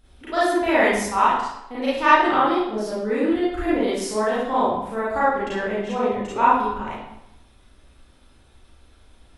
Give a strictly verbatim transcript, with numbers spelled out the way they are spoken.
It was a barren spot, and the cabin on it was a rude and primitive sort of home for a carpenter and joiner to occupy.